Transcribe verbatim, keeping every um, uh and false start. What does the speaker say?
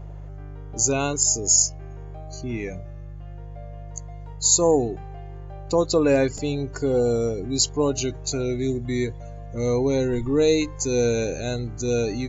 the answers here. So totally I think uh, this project uh, will be uh, very great, uh, and uh, if